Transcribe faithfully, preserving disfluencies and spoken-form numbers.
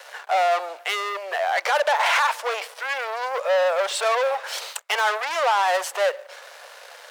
Um, and I got about halfway through uh, or so, and I realized that